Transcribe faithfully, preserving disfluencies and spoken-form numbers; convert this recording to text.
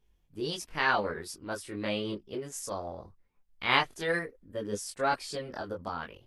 These powers must remain in the soul after the destruction of the body.